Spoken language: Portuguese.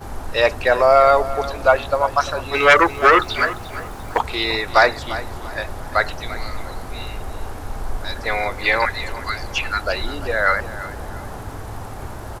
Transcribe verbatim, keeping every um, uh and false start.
é aquela oportunidade de dar uma passadinha no aeroporto, né? Porque vai que, é, vai que tem um, um, né, tem um avião ali, uma coisa da ilha.